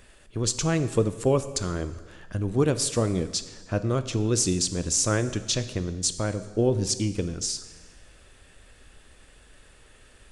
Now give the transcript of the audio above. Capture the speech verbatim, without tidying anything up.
He was trying for the fourth time, and would have strung it had not Ulysses made a sign to check him in spite of all his eagerness.